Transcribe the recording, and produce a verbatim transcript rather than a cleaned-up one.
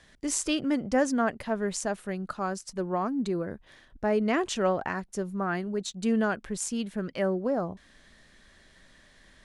This statement does not cover suffering caused to the wrongdoer by natural acts of mind which do not proceed from ill will.